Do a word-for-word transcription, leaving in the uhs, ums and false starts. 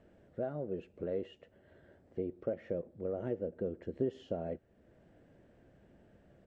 valve is placed, the pressure will either go to this side